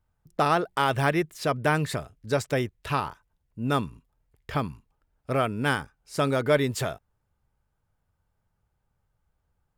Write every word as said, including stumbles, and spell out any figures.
तालआधारित शब्दांश जस्तै था, नम, ठम र ना सँग गरिन्छ।